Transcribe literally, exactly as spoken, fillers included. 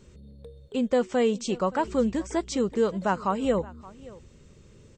Interface chỉ có các phương thức rất trừu tượng và khó hiểu.